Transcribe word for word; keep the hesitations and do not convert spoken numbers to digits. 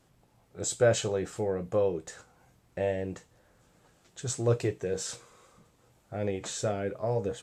especially for a boat. And just look at this on each side, all this